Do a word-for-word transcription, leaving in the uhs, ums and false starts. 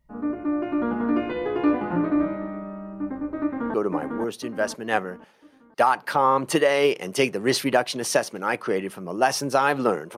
Go to my worst investment ever dot com today and take the risk reduction assessment I created from the lessons I've learned.